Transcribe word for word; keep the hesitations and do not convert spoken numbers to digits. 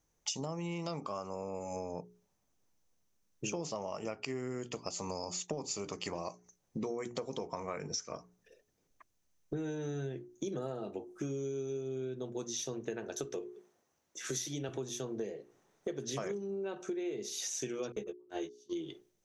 ちなみになんかあのー、翔さんは野球とかそのスポーツするときはどういったことを考えるんですか？うーん、今僕のポジションってなんかちょっと不思議なポジションで、やっぱ自分がプレーするわけでもないし、